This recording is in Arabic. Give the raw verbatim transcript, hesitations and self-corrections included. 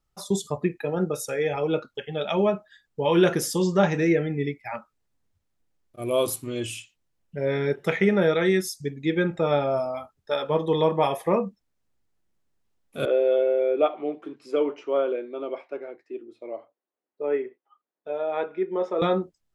صوص خطير كمان، بس ايه هقول لك الطحينه الاول، واقول لك الصوص ده هديه مني ليك يا عم. خلاص ماشي. آه، الطحينه يا ريس بتجيب انت، انت برضو الاربع افراد. أه لا، ممكن تزود شوية لأن أنا بحتاجها كتير بصراحة. طيب، آه، هتجيب مثلا